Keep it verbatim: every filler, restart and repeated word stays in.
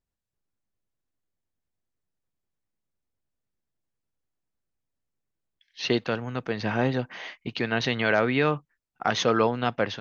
Sí, todo el mundo pensaba eso y que una señora vio a solo una persona